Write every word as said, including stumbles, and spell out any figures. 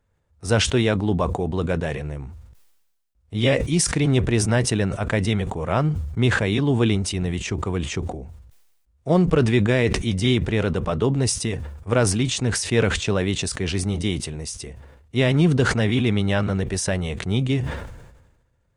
за что я глубоко благодарен им. Я искренне признателен академику РАН Михаилу Валентиновичу Ковальчуку. Он продвигает идеи природоподобности в различных сферах человеческой жизнедеятельности, и они вдохновили меня на написание книги